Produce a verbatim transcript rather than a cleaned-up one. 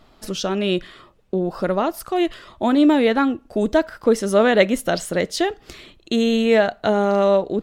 slušaniji u Hrvatskoj, oni imaju jedan kutak koji se zove Registar sreće i uh, u